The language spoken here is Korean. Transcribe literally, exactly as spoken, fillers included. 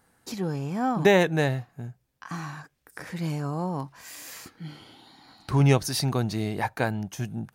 킬로예요? 네, 네. 아, 그래요. 돈이 없으신 건지 약간 주,